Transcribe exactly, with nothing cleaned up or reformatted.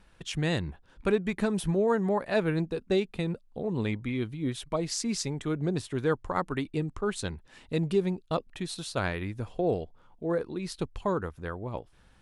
rich men, but it becomes more and more evident that they can only be of use by ceasing to administer their property in person and giving up to society the whole, or at least a part of their wealth.